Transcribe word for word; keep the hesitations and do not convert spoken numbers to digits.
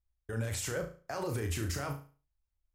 Your next trip, elevate your travel.